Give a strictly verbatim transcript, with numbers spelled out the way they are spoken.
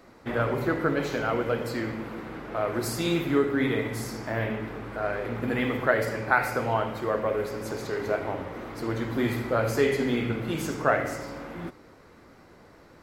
And uh, with your permission, I would like to uh, receive your greetings and uh, in, in the name of Christ and pass them on to our brothers and sisters at home. So would you please uh, say to me, the peace of Christ.